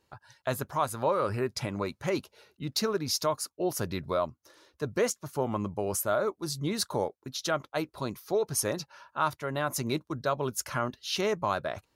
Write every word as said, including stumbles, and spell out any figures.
As the price of oil hit a ten-week peak, utility stocks also did well. The best performer on the bourse, though, was News Corp, which jumped eight point four percent after announcing it would double its current share buyback.